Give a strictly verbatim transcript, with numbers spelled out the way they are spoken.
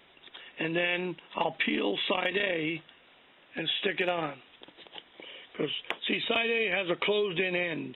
and then I'll peel side A and stick it on. Because, see, side A has a closed-in end.